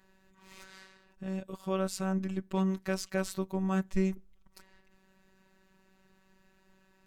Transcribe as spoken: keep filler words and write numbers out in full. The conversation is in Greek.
Ε, ο Χορασάντη λοιπόν κασκά στο κομμάτι.